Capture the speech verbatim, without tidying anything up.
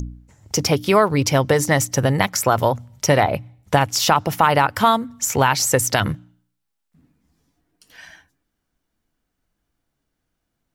to take your retail business to the next level today. That's shopify.com slash system.